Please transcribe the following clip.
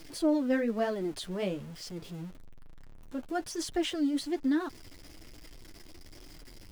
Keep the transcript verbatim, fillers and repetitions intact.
"It's all very well in its way," said he, "but what's the special use of it now?"